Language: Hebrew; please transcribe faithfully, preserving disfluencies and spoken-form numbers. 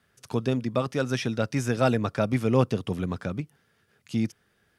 קודם דיברתי על זה שלדעתי זה רע למכבי ולא יותר טוב למכבי, כי